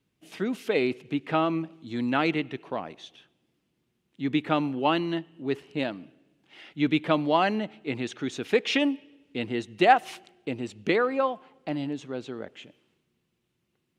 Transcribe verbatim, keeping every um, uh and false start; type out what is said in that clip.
through faith, become united to Christ. You become one with him. You become one in his crucifixion, in his death, in his burial, and in his resurrection.